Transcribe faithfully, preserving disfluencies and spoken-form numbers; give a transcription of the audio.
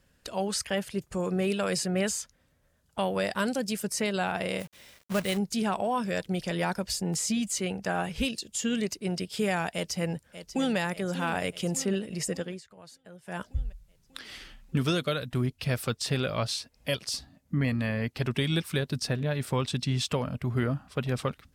og skriftligt på mail og sms. Og øh, andre, de fortæller, øh, hvordan de har overhørt Michael Jacobsen sige ting, der helt tydeligt indikerer, at han at, udmærket at, har øh, kendt til Lisette Risgaards adfærd. Nu ved jeg godt, at du ikke kan fortælle os alt, men øh, kan du dele lidt flere detaljer i forhold til de historier, du hører fra de her folk?